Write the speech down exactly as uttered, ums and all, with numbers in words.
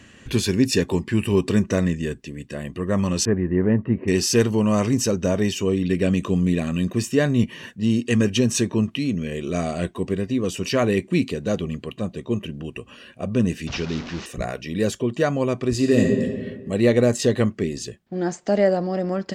Servizi ha compiuto trenta anni di attività, in programma una serie di eventi che servono a rinsaldare i suoi legami con Milano. In questi anni di emergenze continue, la cooperativa sociale è qui che ha dato un importante contributo a beneficio dei più fragili. Ascoltiamo la presidente, Maria Grazia Campese. Una storia d'amore molto